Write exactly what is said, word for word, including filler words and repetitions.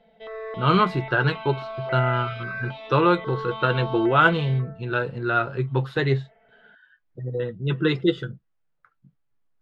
No, no, si está en Xbox, está en todos los Xbox, está en Xbox One y en, en la, en la Xbox Series, eh, y en PlayStation.